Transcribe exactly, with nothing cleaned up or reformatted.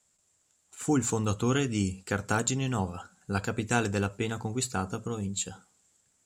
Fu il fondatore di Cartagine Nova, la capitale della appena conquistata provincia.